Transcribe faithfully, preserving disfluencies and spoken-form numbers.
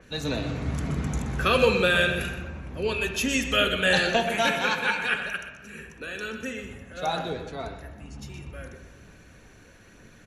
Isn't it? Come on, man. I want the cheeseburger, man. ninety-nine p. Try and do it, try it. These cheeseburgers.